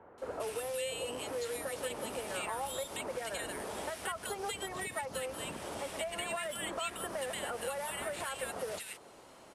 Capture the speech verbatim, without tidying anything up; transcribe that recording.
away into a recycling container, all mixed together. That's called single-stream recycling, and today we want to debunk the myth of what actually happens to it.